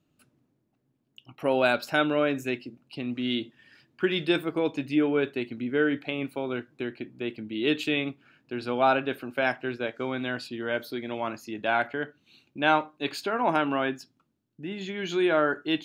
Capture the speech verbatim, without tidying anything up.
Prolapsed hemorrhoids, they can, can be pretty difficult to deal with. They can be very painful. They're, they're, they can be itching. There's a lot of different factors that go in there, so you're absolutely going to want to see a doctor. Now, external hemorrhoids, these usually are itchy.